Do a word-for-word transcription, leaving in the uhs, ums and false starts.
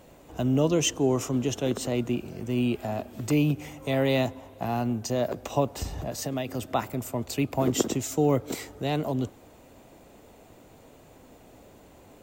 Another score from just outside the, the uh, D area, and uh, put uh, Saint Michael's back in front, three points to four. Then on the